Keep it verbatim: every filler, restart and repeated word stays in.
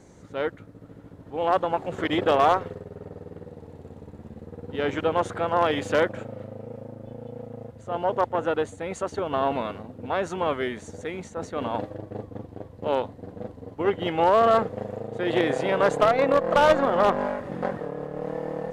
certo? Vão lá dar uma conferida lá e ajuda nosso canal aí, certo? Essa moto, rapaziada, é sensacional, mano. Mais uma vez, sensacional. Ó, Burguimona, CGzinha, nós tá aí no trás, mano, ó.